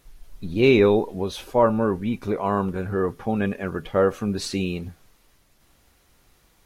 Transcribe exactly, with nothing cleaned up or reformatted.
Yale was far more weakly armed than her opponent and retired from the scene.